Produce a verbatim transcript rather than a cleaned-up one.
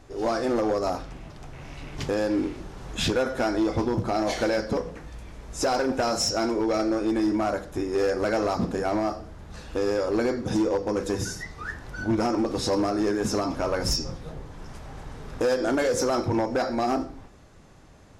وإن لوضع إن شرر كان يحضور كان وكلاته سعر انتاس أنا وقالنا إني ماركتي لقى لعبتي أما لقى بحي أبولجيس جودهان أمة الصومالية الإسلام كالغسي إن أنا الإسلام كنا بيع معهن